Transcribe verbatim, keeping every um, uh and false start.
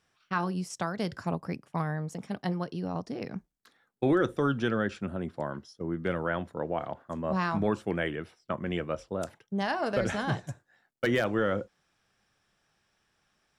how you started Cottle Creek Farms and kind of, and what you all do. Well, we're a third generation honey farm, so we've been around for a while. I'm a wow. Mooresville native. Not many of us left. No, there's but, not. But yeah, we're a